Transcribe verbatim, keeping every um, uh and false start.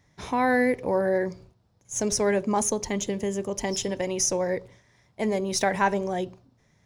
heart or some sort of muscle tension, physical tension of any sort, and then you start having like